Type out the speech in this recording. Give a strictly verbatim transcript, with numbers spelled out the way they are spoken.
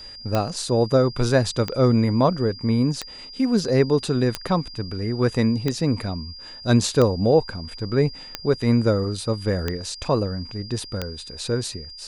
Thus, although possessed of only moderate means, he was able to live comfortably within his income, and still more comfortably within those of various tolerantly disposed associates.